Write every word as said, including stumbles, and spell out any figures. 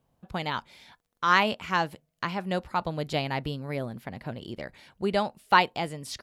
point out, I have I have no problem with Jay and I being real in front of Kona either. We don't fight as in